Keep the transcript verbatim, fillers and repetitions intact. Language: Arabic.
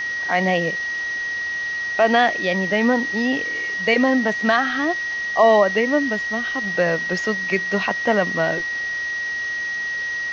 عنايات. فانا يعني دايما ايه، دايما بسمعها. اه دايما بسمعها ب- بصوت جده حتى لما